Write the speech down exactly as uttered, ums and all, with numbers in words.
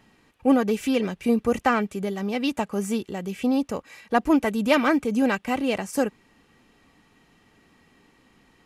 Uno dei film più importanti della mia vita, così l'ha definito, la punta di diamante di una carriera sorprendente.